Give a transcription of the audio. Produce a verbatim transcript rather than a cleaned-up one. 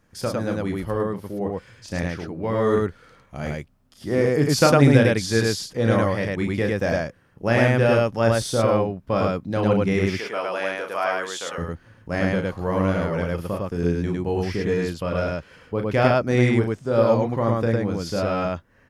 something that we've heard before. It's an actual word. Like, yeah, it's something that exists in our head. We get that. Lambda, less so, but no one gave a shit about Lambda virus or Lambda Corona or whatever the fuck the new bullshit is. But uh, what got me with the Omicron thing was uh,